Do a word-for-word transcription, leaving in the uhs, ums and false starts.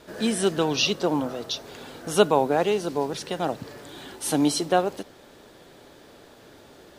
И задължително вече за България и за българския народ. Сами си давате